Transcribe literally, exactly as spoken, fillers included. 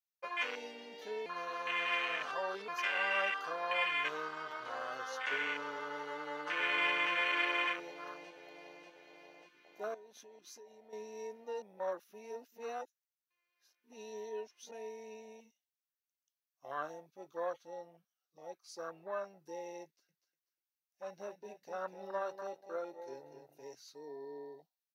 Into the heights I commend my spirit. Those who see me in the Morpheus sphere say, I am forgotten like someone dead, and have become like a broken vessel.